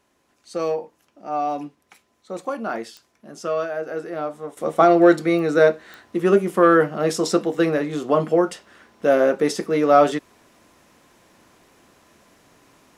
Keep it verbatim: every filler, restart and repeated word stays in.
So um, so it's quite nice. And so, as, as you know, for, for final words being is that if you're looking for a nice little simple thing that uses one port that basically allows you